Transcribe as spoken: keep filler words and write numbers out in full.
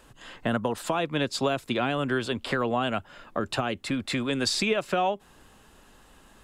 And about five minutes left. The Islanders and Carolina are tied two two. In the C F L,